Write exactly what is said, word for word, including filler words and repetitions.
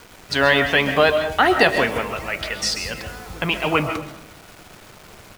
or anything, but I definitely wouldn't let my kids see it. I mean, I wouldn't